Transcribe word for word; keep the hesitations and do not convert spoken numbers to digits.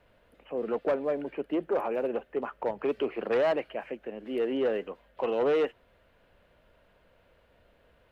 sobre lo cual no hay mucho tiempo, es hablar de los temas concretos y reales que afectan el día a día de los cordobeses.